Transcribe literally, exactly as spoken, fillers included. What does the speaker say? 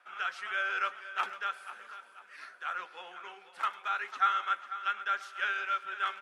دست در قولون تنبر کمن غندش گرفتم